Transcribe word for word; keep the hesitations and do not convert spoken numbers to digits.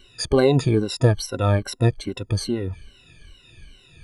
Explain to you the steps that I expect you to pursue.